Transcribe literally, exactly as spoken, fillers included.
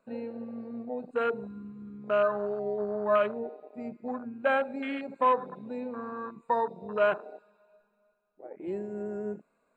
مسمى ويؤتي كل ذي فضل فضله وإن